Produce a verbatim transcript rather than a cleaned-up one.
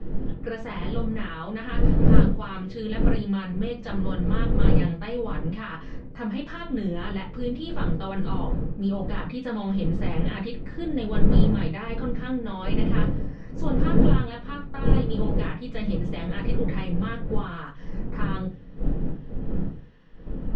กระแสลมหนาวนะคะพาความชื้นและปริมาณเมฆจำนวนมากมายังไต้หวันค่ะทำให้ภาคเหนือและพื้นที่ฝั่งตะวันออกมีโอกาสที่จะมองเห็นแสงอาทิตย์ขึ้นในวันปีใหม่ได้ค่อนข้างน้อยนะคะส่วนภาคกลางและภาคใต้มีโอกาสที่จะเห็นแสงอาทิตย์อุทัยมากกว่าทาง